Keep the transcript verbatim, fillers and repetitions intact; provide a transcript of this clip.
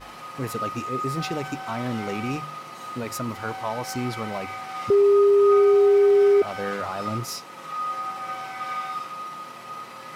what is it, like the, isn't she like the Iron Lady? Like some of her policies were like other islands.